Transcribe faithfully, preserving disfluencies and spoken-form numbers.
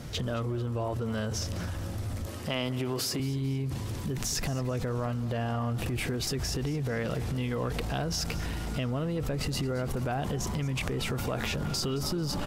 to know who's involved in this. And you will see it's kind of like a rundown futuristic city, very like New York-esque. And one of the effects you see right off the bat is image-based reflection. So this is